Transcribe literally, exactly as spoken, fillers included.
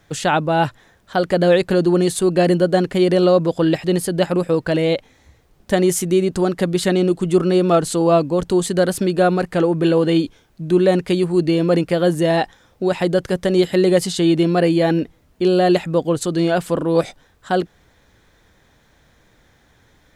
shacab ah halka dhaawacyo kala duwan ay soo gaarin dadan ka yareen laba boqol lixdan iyo saddex ruux oo kale tan iyo sideed iyo toban bishan inuu ku jirnay Maarso waa goorta uu sida rasmiga mar kale u bilowday duulaanka Yuhuudda ee marinka Gaza waxay dadka tan iyo xilligaas shahiiday marayaan ilaa lix boqol soddon iyo afar ruux hal